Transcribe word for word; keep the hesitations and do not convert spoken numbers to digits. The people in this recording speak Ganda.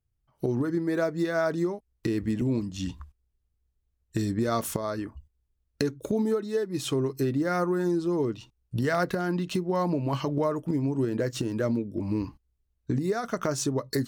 olw'ebimera byalyo ebirungi. Ebyafaayo. Ekkuumiro ly'ebisolo erya Rwenzori lyatandikibwa mu mwaka gwa lukumi mu lwenda kyenda mu gumu. Lyakakasibwa